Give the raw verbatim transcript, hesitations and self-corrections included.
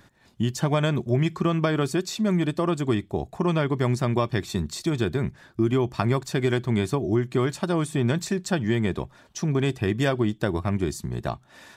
이 차관은 오미크론 바이러스의 치명률이 떨어지고 있고 코로나십구 병상과 백신, 치료제 등 의료 방역 체계를 통해서 올겨울 찾아올 수 있는 칠 차 유행에도 충분히 대비하고 있다고 강조했습니다.